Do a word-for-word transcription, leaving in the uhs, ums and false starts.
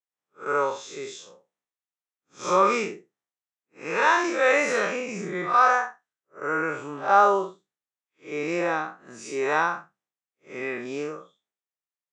Lo stesso. Florida. Gran diferencia aquí se prepara los resultados genera ansiedad en el miedo.